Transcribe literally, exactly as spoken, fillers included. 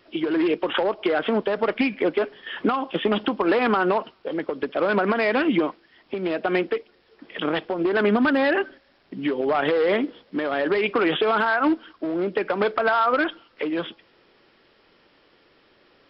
Y yo le dije, por favor, ¿qué hacen ustedes por aquí? ¿Qué, qué? No, ese no es tu problema, no. Me contestaron de mal manera y yo inmediatamente respondí de la misma manera. Yo bajé, me bajé del vehículo, ellos se bajaron, hubo un intercambio de palabras, ellos